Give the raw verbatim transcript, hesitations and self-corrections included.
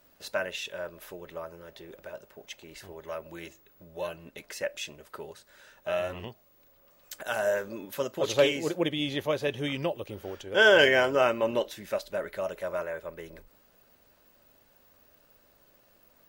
Spanish um, forward line than I do about the Portuguese forward line, with one exception, of course. Um, mm-hmm. um, for the Portuguese, say, would, would it be easier if I said who you're not looking forward to? No, yeah, no, I'm, I'm not too fussed about Ricardo Carvalho, if I'm being